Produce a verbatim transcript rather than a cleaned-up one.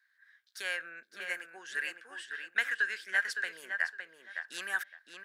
και μηδενικούς ρήπους μέχρι το δύο χιλιάδες πενήντα. Είναι, αυ... είναι